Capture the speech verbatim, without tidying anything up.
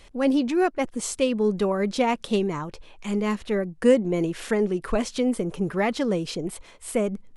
When he drew up at the stable door, Jack came out, and after a good many friendly questions and congratulations, said,